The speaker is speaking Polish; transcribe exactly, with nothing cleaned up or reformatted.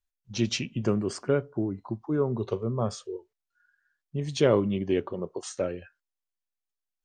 Dzieci idą do sklepu i kupują gotowe masło. Nie widziały nigdy, jak ono powstaje.